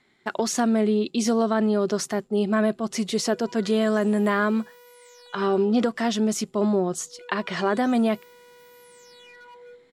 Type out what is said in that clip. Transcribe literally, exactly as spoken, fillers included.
osamelí, izolovaní od ostatných. Máme pocit, že sa toto deje len nám a nedokážeme si pomôcť. Ak hľadáme nejak